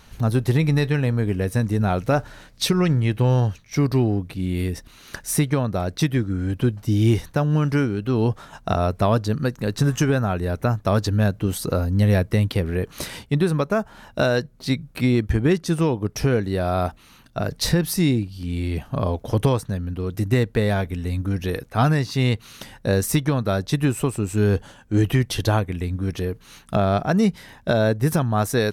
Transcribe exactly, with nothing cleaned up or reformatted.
아주 드링기 내던 레미기 레전디날다 칠로니도 주루기 시경다 지두구도 디 당원주도 아 다와지 진짜 주변 알이야다 다와지매도 녀리아 땡케브레 인도스 마다 지기 베베지도 그 트리아 첩시기 고도스 내면도 디데베야기 랭귀지 다네시 시경다 지두 소소스 의두 치자기 랭귀지 아니 디자마세